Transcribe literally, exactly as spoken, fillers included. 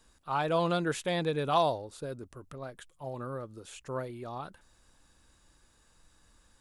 "I don't understand it at all," said the perplexed owner of the stray yacht.